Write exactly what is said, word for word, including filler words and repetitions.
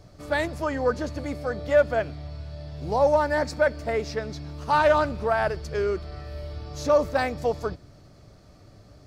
Thankful you were just to be forgiven. Low on expectations, high on gratitude. So thankful for